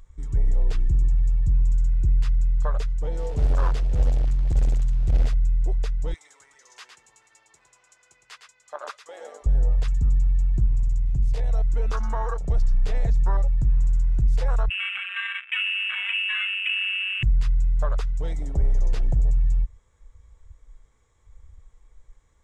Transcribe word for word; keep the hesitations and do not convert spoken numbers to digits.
Stand up in the motor, bust the dash, bro. Stand up. Hold up, wiggy, wiggy, wiggy.